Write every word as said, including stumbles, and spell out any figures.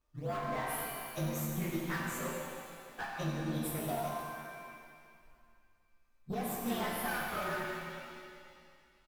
warned us in the Security Council in the weeks ahead. Yesterday I saw her